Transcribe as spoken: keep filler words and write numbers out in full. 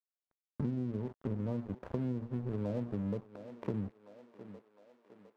Millau est l'un des premiers éléments de mode connu.